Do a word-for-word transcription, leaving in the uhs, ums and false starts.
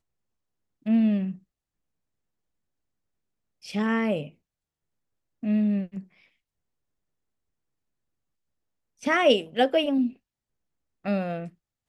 อืมใช่อืมใช่แล้วก็ยังเออ